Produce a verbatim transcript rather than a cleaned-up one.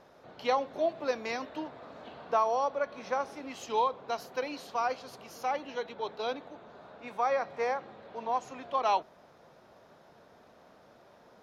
que é um complemento da obra que já se iniciou, das três faixas que saem do Jardim Botânico e vai até o nosso litoral.